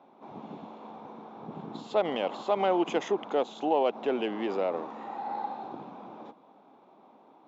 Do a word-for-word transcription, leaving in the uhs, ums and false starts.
Саммер. Самая лучшая шутка. Слово телевизор.